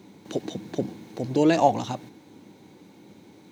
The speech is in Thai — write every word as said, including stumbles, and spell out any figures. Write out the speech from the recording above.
ผมผมผมผมโดนไล่ออกเหรอครับ